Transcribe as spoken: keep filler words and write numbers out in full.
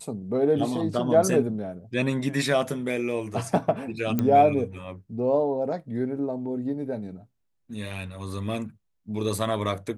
Böyle bir şey Tamam için tamam gelmedim sen yani. senin gidişatın belli oldu. Senin gidişatın belli Yani oldu abi. doğal olarak gönül Lamborghini'den yana. Yani o zaman burada sana bıraktık.